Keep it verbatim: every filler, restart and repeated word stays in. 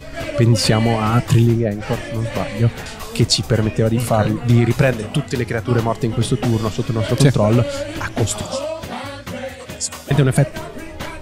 pensiamo a Thrilling Anchor, non sbaglio, che ci permetteva di far, di riprendere tutte le creature morte in questo turno sotto il nostro controllo a costo. È un effetto